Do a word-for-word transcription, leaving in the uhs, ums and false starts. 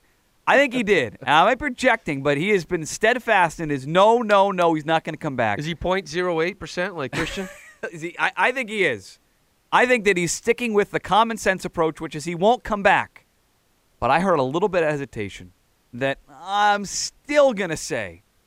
I think he did. I might be projecting, but he has been steadfast in his no, no, no, he's not going to come back. Is he zero point zero eight percent like Christian? is he, I, I think he is. I think that he's sticking with the common sense approach, which is he won't come back. But I heard a little bit of hesitation that I'm still going to say